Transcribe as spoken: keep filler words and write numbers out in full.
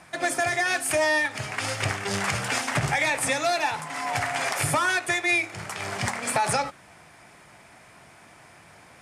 Queste ragazze, ragazzi, allora fatemi sta zocca